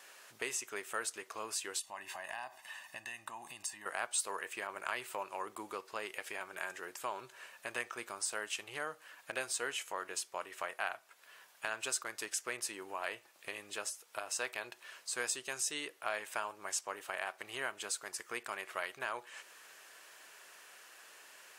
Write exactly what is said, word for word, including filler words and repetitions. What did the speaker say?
Basically, firstly close your Spotify app and then go into your App Store if you have an iPhone or Google Play if you have an Android phone, and then click on search in here and then search for the Spotify app. And I'm just going to explain to you why in just a second. So as you can see, I found my Spotify app in here. I'm just going to click on it right now.